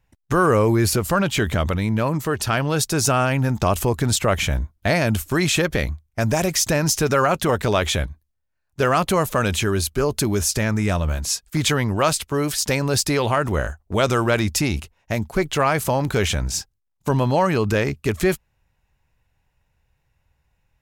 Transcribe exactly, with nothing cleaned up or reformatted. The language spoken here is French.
Burrow is a furniture company known for timeless design and thoughtful construction, and free shipping, and that extends to their outdoor collection. Their outdoor furniture is built to withstand the elements, featuring rust-proof stainless steel hardware, weather-ready teak, and quick-dry foam cushions. For Memorial Day, get fifty